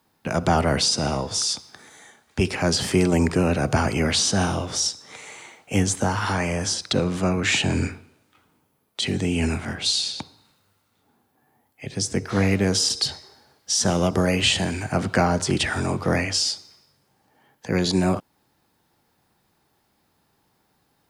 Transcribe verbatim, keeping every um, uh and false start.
about ourselves, because feeling good about yourselves is the highest devotion to the universe. It is the greatest celebration of God's eternal grace. There is no